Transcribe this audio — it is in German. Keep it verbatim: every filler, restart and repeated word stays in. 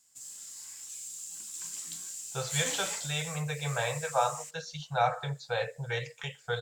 Das Wirtschaftsleben in der Gemeinde wandelte sich nach dem Zweiten Weltkrieg völlig.